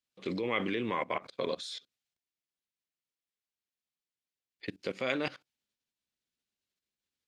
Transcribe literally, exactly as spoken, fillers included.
الجمعة بالليل مع بعض خلاص. اتفقنا.